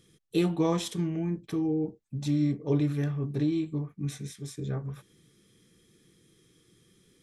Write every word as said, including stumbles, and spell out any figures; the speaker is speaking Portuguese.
Eu gosto muito de Olivia Rodrigo, não sei se você já ouviu.